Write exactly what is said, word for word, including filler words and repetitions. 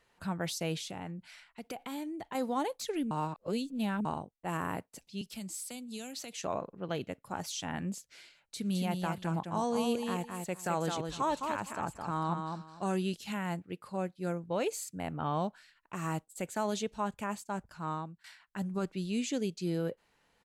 conversation. At the end, I wanted to remark that you can send your sexual related questions to me to at me Doctor Moali at, at sexology podcast dot com, or you can record your voice memo at sexology podcast dot com. And what we usually do